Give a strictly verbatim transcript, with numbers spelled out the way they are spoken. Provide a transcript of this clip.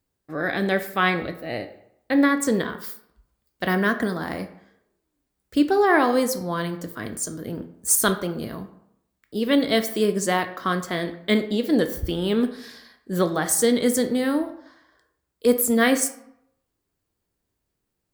and they're fine with it. And that's enough. But I'm not going to lie. People are always wanting to find something, something new. Even if the exact content and even the theme, the lesson isn't new, it's nice